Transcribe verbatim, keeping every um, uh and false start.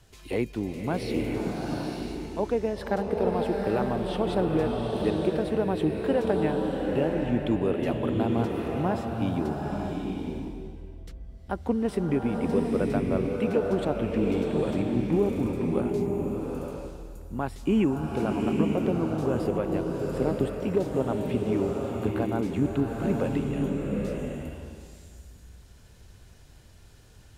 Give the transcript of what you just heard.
yaitu masih. Oke guys, sekarang kita udah masuk ke laman sosial media dan kita sudah masuk ke datanya dari YouTuber yang bernama Mas Iyun. Akunnya sendiri dibuat pada tanggal tiga puluh satu Juli dua ribu dua puluh dua. Mas Iyun telah mengupload dan mengunggah sebanyak seratus tiga puluh enam video ke kanal YouTube pribadinya.